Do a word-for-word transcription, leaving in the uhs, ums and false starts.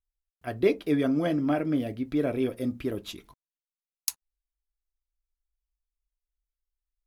Adek ewi ang'wen mar mia gi piero ariyo en piero ochiko.